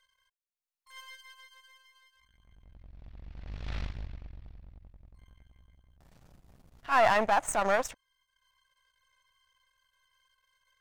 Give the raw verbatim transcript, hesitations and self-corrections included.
Hi, I'm Beth Summers.